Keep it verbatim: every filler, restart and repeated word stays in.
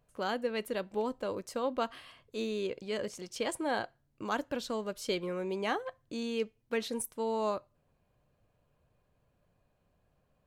складывать работа, учеба, и, если честно, март прошел вообще мимо меня, и большинство